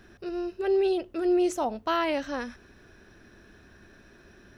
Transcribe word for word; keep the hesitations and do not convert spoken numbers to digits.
อืมมันมีมันมีสองป้ายอะค่ะ